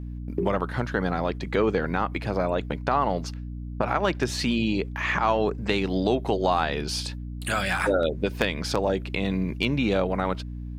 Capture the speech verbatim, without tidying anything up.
whatever country I'm in, I like to go there, not because I like McDonald's, but I like to see how they localized oh, yeah. the, the thing. So like in India, when I went to